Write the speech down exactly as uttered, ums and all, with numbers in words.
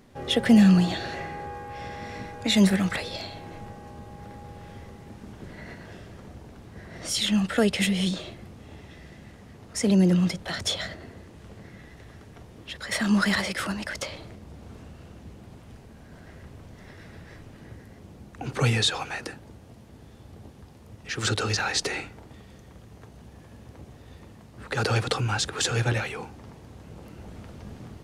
Je connais un moyen, mais je ne veux l'employer. Si je l'emploie et que je vis, vous allez me demander de partir. Je préfère mourir avec vous à mes côtés. Employez ce remède. Et je vous autorise à rester. Vous garderez votre masque, vous serez Valerio.